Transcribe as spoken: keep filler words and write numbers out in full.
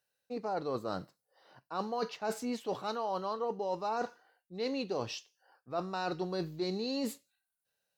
می‌پردازند. اما کسی سخن آنان را باور نمی داشت و مردم ونیز